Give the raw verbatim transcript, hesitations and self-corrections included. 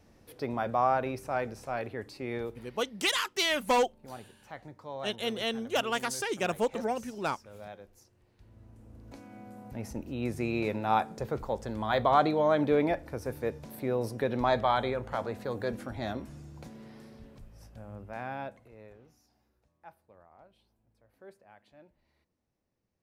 Shifting my body side to side here too. But get out there and vote. You want to get technical. And and, really and you gotta, like I say, you gotta vote the wrong people out. So that it's nice and easy and not difficult in my body while I'm doing it, because if it feels good in my body, it'll probably feel good for him. So that is effleurage. That's our first action.